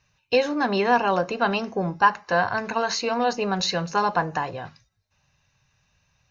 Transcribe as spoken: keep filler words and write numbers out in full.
És una mida relativament compacta en relació amb les dimensions de la pantalla.